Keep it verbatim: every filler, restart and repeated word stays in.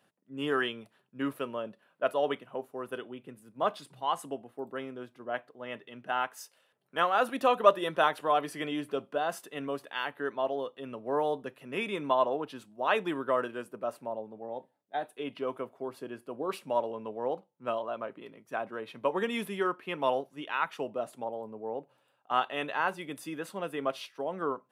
nearing Newfoundland. That's all we can hope for, is that it weakens as much as possible before bringing those direct land impacts. Now, as we talk about the impacts, we're obviously going to use the best and most accurate model in the world, the Canadian model, which is widely regarded as the best model in the world. That's a joke, of course. It is the worst model in the world. Well, that might be an exaggeration, but we're going to use the European model, the actual best model in the world. Uh, and as you can see, this one has a much stronger